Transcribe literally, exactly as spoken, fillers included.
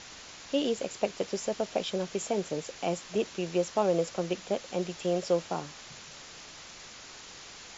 He is expected to serve a fraction of his sentence, as did previous foreigners convicted and detained so far.